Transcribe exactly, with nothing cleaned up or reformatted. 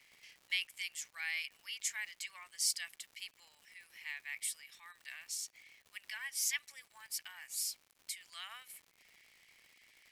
make things right. We try to do all this stuff to people who have actually harmed us, when God simply wants us to love